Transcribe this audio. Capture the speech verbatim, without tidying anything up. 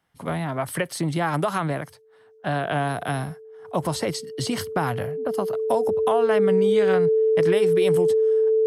waar, ja, waar Fred sinds jaar en dag aan werkt, uh, uh, uh, ook wel steeds zichtbaarder. Dat dat ook op allerlei manieren het leven beïnvloedt